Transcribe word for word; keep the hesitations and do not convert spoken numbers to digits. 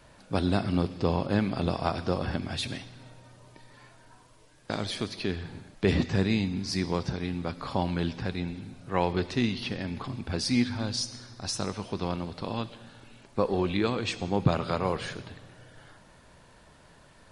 و لعن الدائم علی اعدائهم اجمعین. عرض شد که بهترین، زیباترین و کاملترین رابطه‌ای که امکان پذیر هست از طرف خداوند متعال و اولیاءش با ما برقرار شده.